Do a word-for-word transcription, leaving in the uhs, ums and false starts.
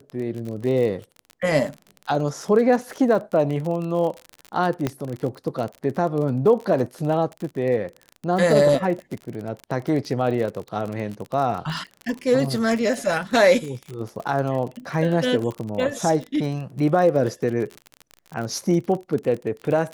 ているので、ええ、あのそれが好きだった日本のアーティストの曲とかって多分どっかでつながってて、なんとなく入ってくるな、竹内まりやとかあの辺とか。あ、竹内まりやさん、はい。そうそうそう、あの買いましたよ僕も。最近リバイバルしてるあのシティポップってやってプラス